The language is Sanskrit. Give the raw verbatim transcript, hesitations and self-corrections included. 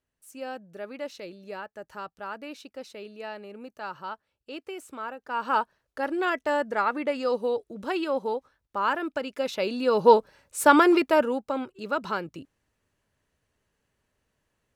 स्य द्रविडशैल्या तथा प्रादेशिकशैल्या निर्मिताः एते स्मारकाः कर्णाट द्राविडयोः उभयोः पारम्परिकशैल्योः समन्वितरूपम् इव भान्ति।